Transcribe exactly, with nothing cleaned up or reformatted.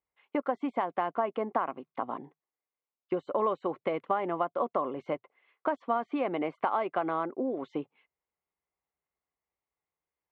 joka sisältää kaiken tarvittavan. Jos olosuhteet vain ovat otolliset, kasvaa siemenestä aikanaan uusi,